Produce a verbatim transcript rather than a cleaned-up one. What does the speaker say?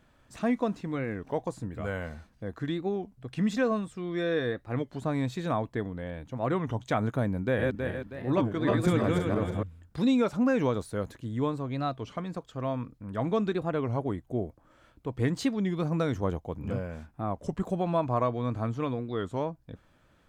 상위권 팀을 꺾었습니다. 네. 네, 그리고 또 김시래 선수의 발목 부상인 시즌 아웃 때문에 좀 어려움을 겪지 않을까 했는데 네, 네, 네. 놀랍게도 연승을 이뤘습니다. 분위기가 상당히 좋아졌어요. 특히 이원석이나 또 차민석처럼 연건들이 활약을 하고 있고 또 벤치 분위기도 상당히 좋아졌거든요. 네. 아, 코피 코버만 바라보는 단순한 농구에서